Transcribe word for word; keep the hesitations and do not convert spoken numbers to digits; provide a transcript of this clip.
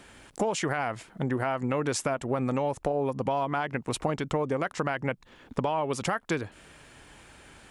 Of course you have, and you have noticed that when the north pole of the bar magnet was pointed toward the electromagnet, the bar was attracted.